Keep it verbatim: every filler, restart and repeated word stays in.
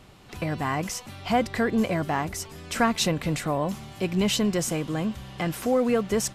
airbags, head curtain airbags, traction control, ignition disabling, and four-wheel disc